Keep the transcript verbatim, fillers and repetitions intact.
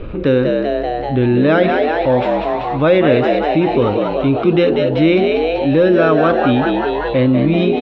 the life of various people, included J. Lelawati and V.